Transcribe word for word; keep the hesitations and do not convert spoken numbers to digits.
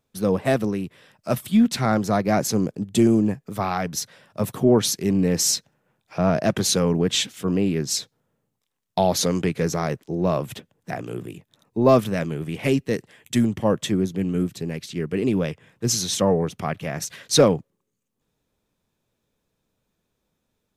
though heavily. A few times I got some Dune vibes, of course, in this uh, episode, which for me is awesome because I loved that movie. Loved that movie. Hate that Dune Part two has been moved to next year. But anyway, this is a Star Wars podcast. So,